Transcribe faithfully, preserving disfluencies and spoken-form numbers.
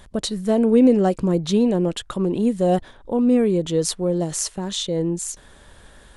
But then women like my Jean are not common either, or marriages were less fashions.